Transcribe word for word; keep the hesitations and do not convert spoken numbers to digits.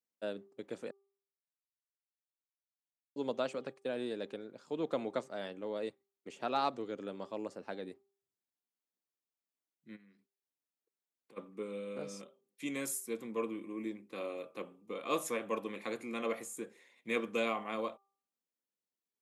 بكافئ برضه ما تضيّعش وقتك كتير عليه، لكن خُده كمكافأة يعني اللي هو إيه، مش هالعب غير لمّا أخلّص الحاجة دي. إمم. طب بس. في ناس لازم برضه يقولوا لي أنت طب آه صحيح برضه من الحاجات اللي أنا باحس إن هي بتضيّع معايا وقت